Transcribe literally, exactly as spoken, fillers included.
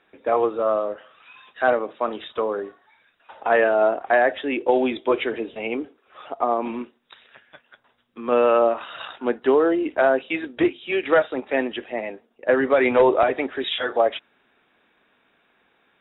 That was uh, kind of a funny story. I uh, I actually always butcher his name. Um, Ma- Midori, uh, he's a big, huge wrestling fan in Japan. Everybody knows. I think Chris Jericho actually